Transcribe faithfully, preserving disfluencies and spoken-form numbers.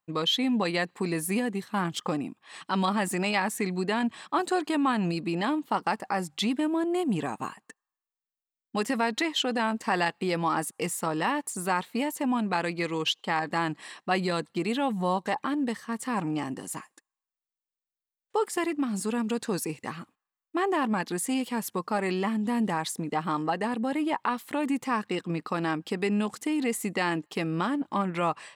باشیم باید پول زیادی خرج کنیم. اما هزینه اصیل بودن آنطور که من میبینم فقط از جیب ما نمی رود. متوجه شدم تلقی ما از اصالت ظرفیتمان برای رشد کردن و یادگیری را واقعاً به خطر می اندازد. بگذارید منظورم را توضیح دهم. من در مدرسه کسب و کار لندن درس می دهم و درباره افرادی تحقیق می کنم که به نقطه‌ای رسیدند که من آن را